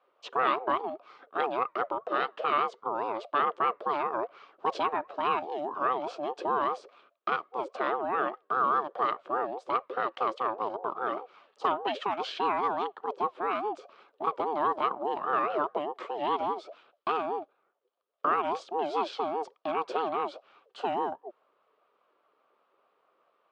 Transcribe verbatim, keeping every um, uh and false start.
Subscribe button on your Apple Podcasts or your Spotify player, whichever player you are listening to us at this time or on all the platforms that podcasts are available on. So be sure to share the link with your friends. Let them know that we are helping creatives and artists, musicians, entertainers to